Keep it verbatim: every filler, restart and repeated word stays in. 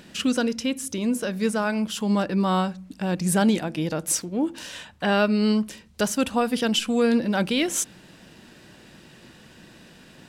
Schulsanitätsdienst, wir sagen schon mal immer äh, die Sani-A G dazu. Ähm, das wird häufig an Schulen in A Gs